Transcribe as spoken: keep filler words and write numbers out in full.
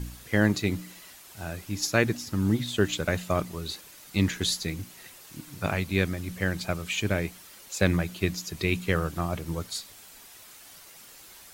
parenting, uh, he cited some research that I thought was interesting. The idea many parents have of should I send my kids to daycare or not, and what's